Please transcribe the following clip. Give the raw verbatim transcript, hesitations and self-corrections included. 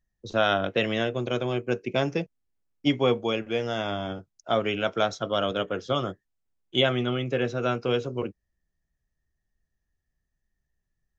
O sea, termina el contrato con el practicante y pues vuelven a abrir la plaza para otra persona. Y a mí no me interesa tanto eso porque